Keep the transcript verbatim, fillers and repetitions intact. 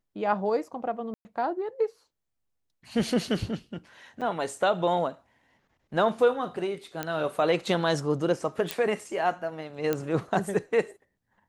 e arroz, comprava no mercado e era isso. Não, mas tá bom, ué. Não foi uma crítica, não. Eu falei que tinha mais gordura só pra diferenciar também mesmo, viu? Às vezes